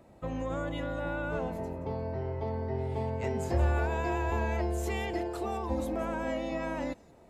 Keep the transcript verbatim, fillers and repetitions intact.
Someone you loved, and I tend to close my eyes.